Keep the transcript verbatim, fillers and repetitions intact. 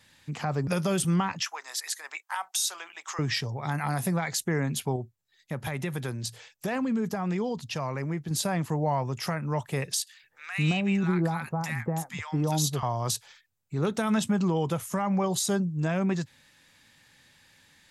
having those match winners is going to be absolutely crucial. And, and I think that experience will you know, pay dividends. Then we move down the order, Charlie, and we've been saying for a while the Trent Rockets maybe, maybe lack that, that depth, depth beyond, beyond the stars. The... You look down this middle order, Fran Wilson, Naomi